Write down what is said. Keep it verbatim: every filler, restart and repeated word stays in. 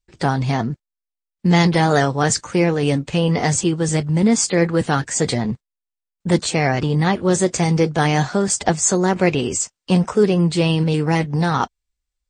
on him. Mandela was clearly in pain as he was administered with oxygen. The charity night was attended by a host of celebrities, including Jamie Redknapp.